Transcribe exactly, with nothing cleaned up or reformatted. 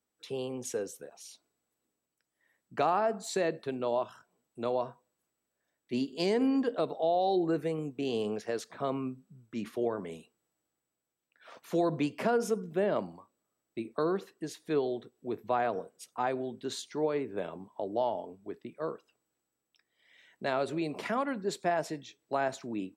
says this. God said to Noah, Noah, the end of all living beings has come before me. For because of them, the earth is filled with violence. I will destroy them along with the earth. Now, as we encountered this passage last week,